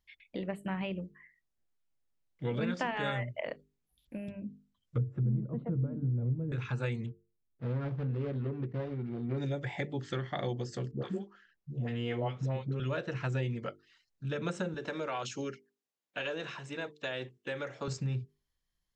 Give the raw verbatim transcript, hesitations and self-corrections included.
اللي بسمعها له. والله وانت؟ نفس الكلام. مم. بس بميل انت اكتر بقى شايف- عموما للحزيني. يعني انا عارفه اللي هي اللون بتاعي، اللون اللي انا بحبه بصراحه او بستلطفه، يعني موضوع الوقت الحزيني بقى. لا مثلا لتامر عاشور، اغاني الحزينه بتاعت تامر حسني،